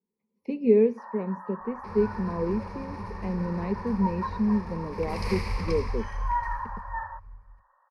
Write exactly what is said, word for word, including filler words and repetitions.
Figures from Statistics Mauritius and United Nations Demographic Yearbook.